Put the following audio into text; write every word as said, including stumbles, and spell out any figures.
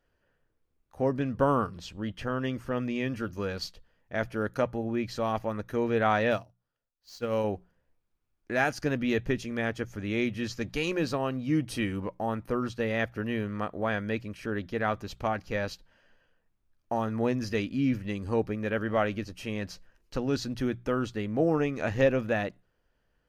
Corbin Burnes returning from the injured list after a couple of weeks off on the COVID I L. So that's going to be a pitching matchup for the ages. The game is on YouTube on Thursday afternoon, why I'm making sure to get out this podcast on Wednesday evening, hoping that everybody gets a chance to listen to it Thursday morning ahead of that